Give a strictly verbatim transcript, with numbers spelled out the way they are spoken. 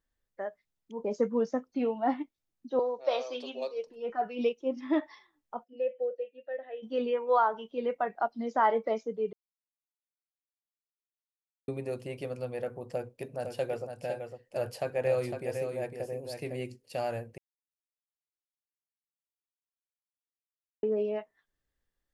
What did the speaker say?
वो कैसे भूल सकती हूँ मैं, जो हाँ पैसे तो ही नहीं बहुत। देती है कभी, लेकिन अपने पोते की पढ़ाई के लिए वो आगे के लिए पढ़ अपने सारे पैसे दे दे। उम्मीद होती है कि मतलब मेरा पोता कितना अच्छा कर कितना सकता अच्छा है, कर सकता और है अच्छा करे और और अच्छा करे यूपीएससी और क्रैक करे, यूपीएससी क्रैक उसकी भी करे। एक चाह रहती गई है।